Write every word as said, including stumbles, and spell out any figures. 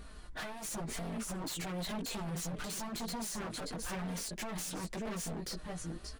Hyacinth concentrated her tears and presented herself at the palace dressed like a peasant.